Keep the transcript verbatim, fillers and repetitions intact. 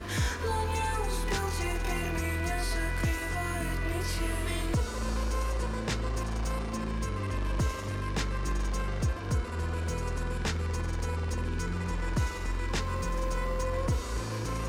Но не успел, теперь меня согревает метель.